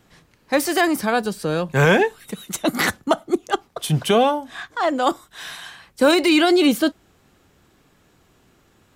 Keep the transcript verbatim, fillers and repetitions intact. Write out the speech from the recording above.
헬스장이 사라졌어요. 에? 잠깐만요. 진짜? 아, 너 저희도 이런 일이 있었.